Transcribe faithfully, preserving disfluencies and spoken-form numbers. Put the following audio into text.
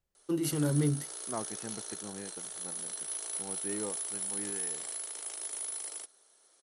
condicionalmente. No, que siempre esté comiendo condicionalmente. Como te digo, soy muy de